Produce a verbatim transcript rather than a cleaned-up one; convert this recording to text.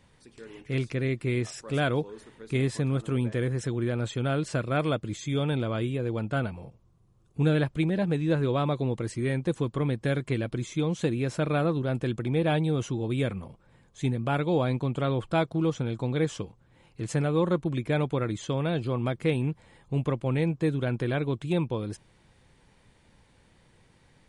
Él cree que es claro que es en nuestro interés de seguridad nacional cerrar la prisión en la bahía de Guantánamo. Una de las primeras medidas de Obama como presidente fue prometer que la prisión sería cerrada durante el primer año de su gobierno. Sin embargo, ha encontrado obstáculos en el Congreso. El senador republicano por Arizona, John McCain, un proponente durante largo tiempo del